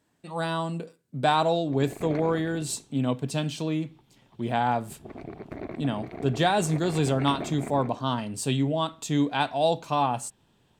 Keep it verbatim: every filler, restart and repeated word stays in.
round battle with the Warriors, you know, potentially. We have, you know, the Jazz and Grizzlies are not too far behind, so you want to, at all costs,